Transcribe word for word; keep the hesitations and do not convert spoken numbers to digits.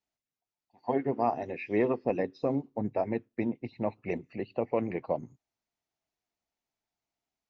Die Folge war eine schwere Verletzung und damit bin ich noch glimpflich davongekommen.